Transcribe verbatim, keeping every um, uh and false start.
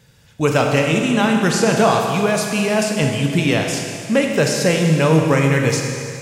With up to eighty-nine percent off U S P S and U P S. Make the same no-brainer decision.